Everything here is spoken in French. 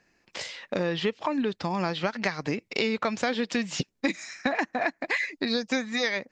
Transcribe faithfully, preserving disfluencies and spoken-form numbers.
Euh, je vais prendre le temps, là, je vais regarder et comme ça, je te dis. Je te dirai.